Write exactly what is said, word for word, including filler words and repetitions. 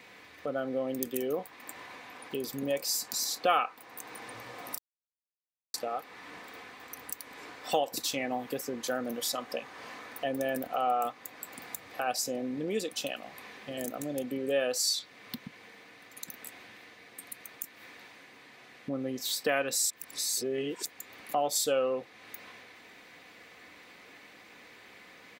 what I'm going to do is mix stop. Stop. Halt channel, I guess they're German or something. And then uh, pass in the music channel. And I'm going to do this when the status C also